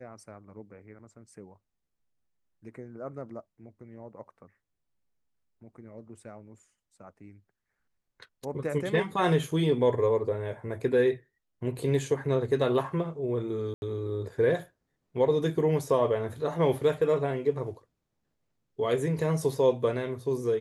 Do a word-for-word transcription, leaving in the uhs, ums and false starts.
ساعة ساعة إلا ربع كده مثلا سوا. لكن الأرنب لأ، ممكن يقعد أكتر، ممكن يقعد له ساعة ونص، ساعتين. هو بس مش بتعتمد. هينفع نشويه بره برضه، يعني احنا كده ايه، ممكن نشوي احنا كده اللحمة والفراخ. برضه دي كروم صعب، يعني في لحمة وفراخ كده هنجيبها بكرة، وعايزين كمان صوصات بقى، نعمل صوص زي